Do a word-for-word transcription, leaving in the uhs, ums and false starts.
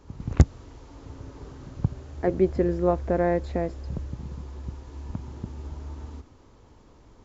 обитель зла вторая часть